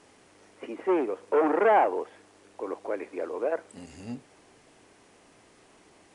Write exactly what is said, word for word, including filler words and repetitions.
sinceros, honrados, con los cuales dialogar. Uh-huh.